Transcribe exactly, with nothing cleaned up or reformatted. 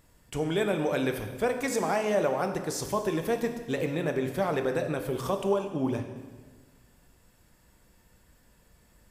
تملنا المؤلفة. فركزي معايا لو عندك الصفات اللي فاتت، لأننا بالفعل بدأنا في الخطوة الأولى.